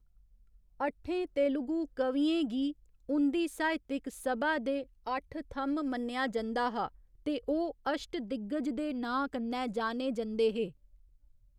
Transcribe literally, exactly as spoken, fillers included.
अट्ठें तेलुगु कवियें गी उं'दी साहित्यक सभा दे अट्ठ थ'म्म मन्नेआ जंदा हा ते ओह् अश्टदिग्गज दे नांऽ कन्नै जाने जंदे हे।